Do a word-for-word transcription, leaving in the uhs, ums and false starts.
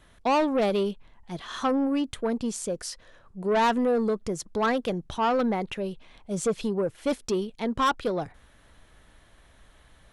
Already, at hungry twenty-six, Gravener looked as blank and parliamentary as if he were fifty and popular.